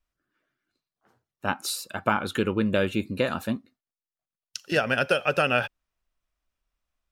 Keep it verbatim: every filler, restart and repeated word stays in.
that's about as good a window as you can get, I think. Yeah, I mean, I don't, I don't know